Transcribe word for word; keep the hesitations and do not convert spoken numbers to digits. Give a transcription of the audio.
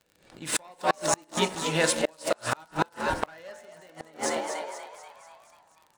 E faltam essas equipes de resposta rápida para essas demandas.